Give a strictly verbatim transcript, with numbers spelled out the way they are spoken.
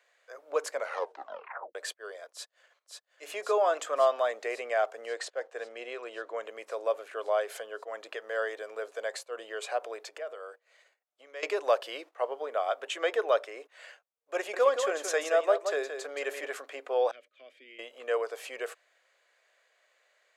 what's going to happen experience. If you go onto an online dating app and you expect that immediately you're going to meet the love of your life and you're going to get married and live the next thirty years happily together, you may get lucky, probably not, but you may get lucky. But if you, but go, if you into go into it and say, you know, I'd like, like to, to, to meet to a few different people, have coffee, you know, with a few different